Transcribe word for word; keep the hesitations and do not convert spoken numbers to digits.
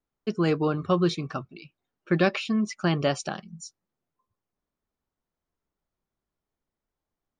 Music label and publishing company: Productions Clandestines.